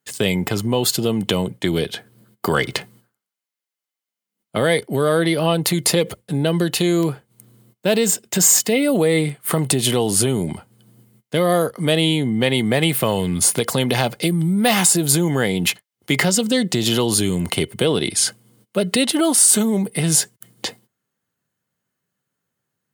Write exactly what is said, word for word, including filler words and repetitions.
thing because most of them don't do it great. All right, we're already on to tip number two. That is to stay away from digital zoom. There are many, many, many phones that claim to have a massive zoom range because of their digital zoom capabilities. But digital zoom is